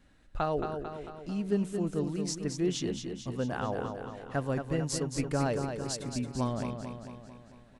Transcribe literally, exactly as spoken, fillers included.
Power, even for the least division of an hour, have I been so beguiled as to be blind.